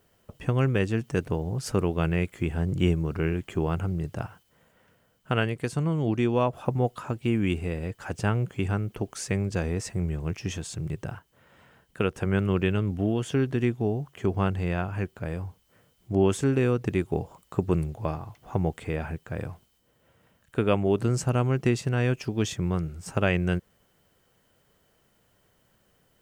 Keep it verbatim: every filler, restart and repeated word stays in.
평을 맺을 때도 서로 간에 귀한 예물을 교환합니다. 하나님께서는 우리와 화목하기 위해 가장 귀한 독생자의 생명을 주셨습니다. 그렇다면 우리는 무엇을 드리고 교환해야 할까요? 무엇을 내어드리고 그분과 화목해야 할까요? 그가 모든 사람을 대신하여 죽으심은 살아있는